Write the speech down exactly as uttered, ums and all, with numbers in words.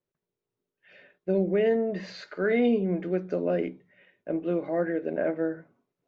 The wind screamed with delight and blew harder than ever.